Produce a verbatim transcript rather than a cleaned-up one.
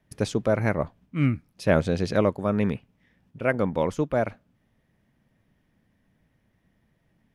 Superhero. Mm. Se on sen siis elokuvan nimi. Dragon Ball Super.